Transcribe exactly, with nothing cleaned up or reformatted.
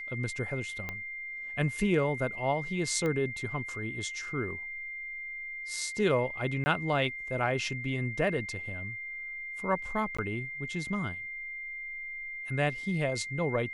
of Mister Heatherstone, and feel that all he asserted to Humphrey is true. Still, I do not like that I should be indebted to him for a property which is mine, and that he has no right